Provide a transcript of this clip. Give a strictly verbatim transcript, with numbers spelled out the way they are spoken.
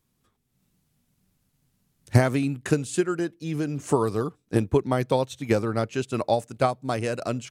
Having considered it even further and put my thoughts together, not just an off the top of my head, unscripted